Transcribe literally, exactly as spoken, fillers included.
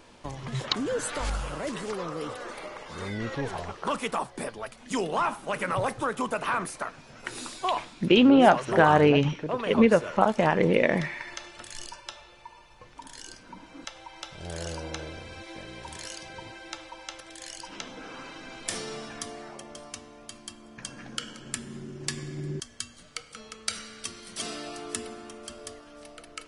You stop regularly. Look it off, Pedlick. You laugh like an electrocuted hamster. Oh, beat me up, Scotty. Get me the fuck out of here.